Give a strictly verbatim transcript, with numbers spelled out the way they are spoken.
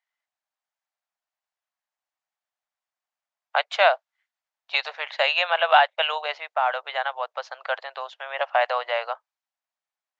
अच्छा, ये तो फिर सही है। मतलब आजकल लोग वैसे भी पहाड़ों पे जाना बहुत पसंद करते हैं, तो उसमें मेरा फ़ायदा हो जाएगा।